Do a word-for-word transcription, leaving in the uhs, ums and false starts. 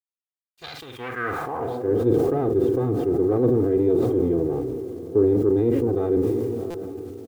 Castle's Order of Foresters is proud to sponsor the Relevant Radio Studio Run. For information about him.